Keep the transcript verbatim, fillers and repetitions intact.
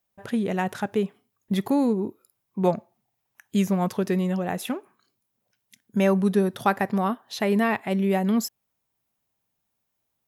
pris, elle a attrapé. Du coup, bon, ils ont entretenu une relation. Mais au bout de trois quatre mois, Shaina, elle lui annonce